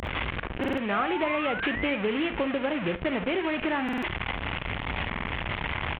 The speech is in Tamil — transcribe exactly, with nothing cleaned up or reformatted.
ஒரு நாளிதழை அச்சிட்டு வெளியே கொண்டு வர எத்தனை பேர் உழைக்கிறாங்க.